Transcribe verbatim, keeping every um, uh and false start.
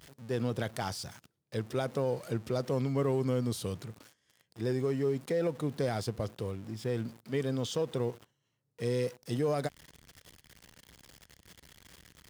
de nuestra casa. El plato, el plato número uno de nosotros. Y le digo yo, ¿y qué es lo que usted hace, pastor? Dice él, mire, nosotros, eh, ellos hagan...